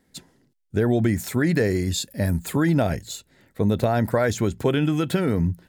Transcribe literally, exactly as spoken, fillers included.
There will be three days and three nights from the time Christ was put into the tomb